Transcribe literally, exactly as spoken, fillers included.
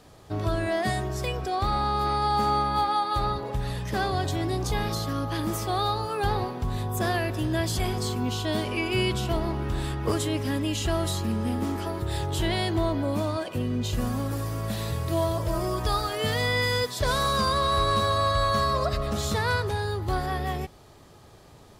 不去看你熟悉脸孔，只默默饮酒，多无动于衷。